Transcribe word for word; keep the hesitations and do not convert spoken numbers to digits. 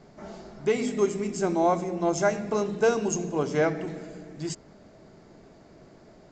Desde dois mil e dezenove, nós já implantamos um projeto